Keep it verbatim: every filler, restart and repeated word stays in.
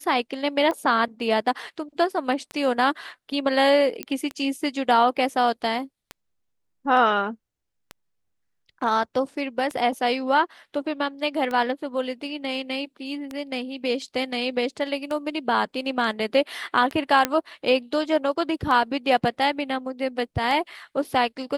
Cycle ने मेरा साथ दिया था। तुम तो समझती हो ना कि मतलब किसी चीज से जुड़ाव कैसा होता है। हाँ। हाँ तो फिर बस ऐसा ही हुआ। तो फिर मैं अपने घर वालों से बोली थी कि नहीं नहीं प्लीज इसे नहीं बेचते नहीं बेचते, लेकिन वो मेरी बात ही नहीं मान रहे थे। आखिरकार वो एक दो जनों को दिखा भी दिया, पता है, बिना मुझे बताए उस साइकिल को